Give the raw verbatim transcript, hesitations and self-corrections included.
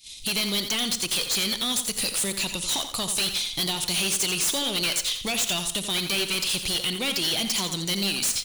He then went down to the kitchen, asked the cook for a cup of hot coffee, and after hastily swallowing it, rushed off to find David, Hippie and Reddy and tell them the news.